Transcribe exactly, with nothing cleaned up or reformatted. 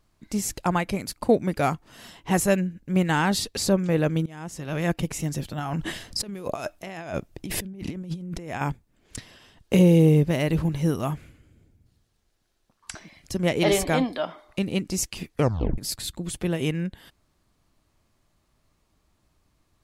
amerikansk komiker, Hasan Minhaj, som, eller Minhaj, eller jeg kan ikke sige hans efternavn, som jo er i familie med hende der, øh, hvad er det, hun hedder? Som jeg elsker. Er det en inder? En indisk øh, skuespillerinde.